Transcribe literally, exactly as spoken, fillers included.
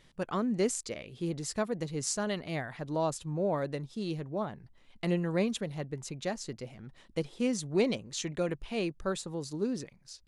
But on this day he had discovered that his son and heir had lost more than he had won, and an arrangement had been suggested to him that his winnings should go to pay Percival's losings.